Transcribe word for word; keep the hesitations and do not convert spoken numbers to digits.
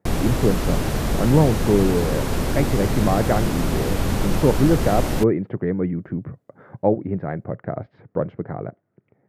influencer. Og nu har hun fået øh, rigtig, rigtig meget gang i øh, en stor følgerskab, både Instagram og YouTube, og i hendes egen podcast, Brunch med Carla.